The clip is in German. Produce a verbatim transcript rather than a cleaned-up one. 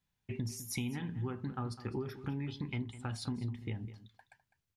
Die gewählten Szenen wurden aus der ursprünglichen Endfassung entfernt.